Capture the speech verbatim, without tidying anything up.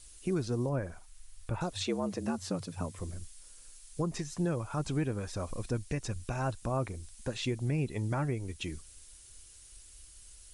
He was a lawyer. Perhaps she wanted that sort of help from him. Wanted to know how to rid of herself of the bitter bad bargain that she had made in marrying the Jew.